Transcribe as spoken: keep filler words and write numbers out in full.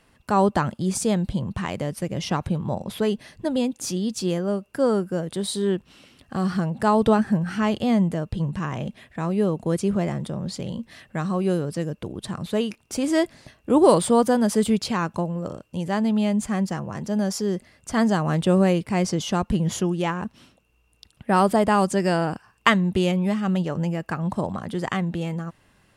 高档一线品牌的这个 shopping mall， 所以那边集结了各个就是呃很高端很 high end 的品牌，然后又有国际会展中心，然后又有这个赌场，所以其实如果说真的是去洽公了，你在那边参展完，真的是参展完就会开始 shopping 舒压，然后再到这个岸边，因为他们有那个港口嘛，就是岸边，然后